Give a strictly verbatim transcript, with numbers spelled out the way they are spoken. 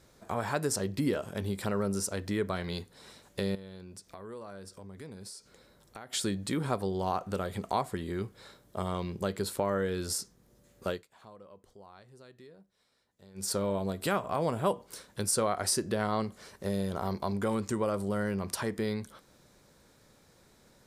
oh, I had this idea, and he kind of runs this idea by me, and I realized, oh my goodness, I actually do have a lot that I can offer you, um, like as far as like how to apply his idea. And so I'm like, yeah, I want to help. And so I, I sit down and I'm, I'm going through what I've learned, and I'm typing.